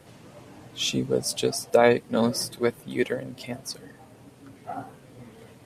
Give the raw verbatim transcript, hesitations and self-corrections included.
She was just diagnosed with uterine cancer.